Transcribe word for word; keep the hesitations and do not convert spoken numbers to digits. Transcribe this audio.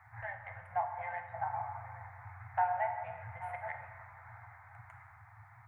First, it was not the original, so unless you disagree.